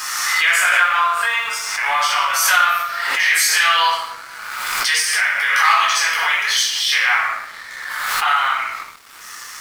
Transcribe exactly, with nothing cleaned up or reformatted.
Yes, I've done all the things and watched all the stuff, and it's still just, I'm gonna probably just have to wait this shit out. Um,